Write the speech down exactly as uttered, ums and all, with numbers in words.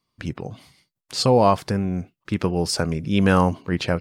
people. So often people will send me an email, reach out